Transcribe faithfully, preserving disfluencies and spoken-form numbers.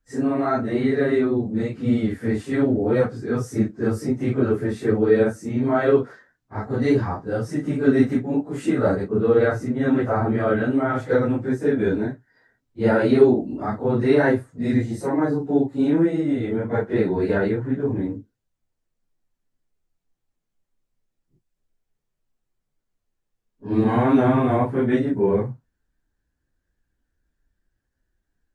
se na madeira eu meio que fechei o olho, eu, sinto, eu senti quando eu fechei o olho assim, mas eu acordei rápido. Eu senti que eu dei tipo um cochilado. Quando eu olhei assim, minha mãe tava me olhando, mas acho que ela não percebeu, né? E aí eu acordei, aí dirigi só mais um pouquinho e meu pai pegou. E aí eu fui dormindo. Não, não, não, foi bem de boa.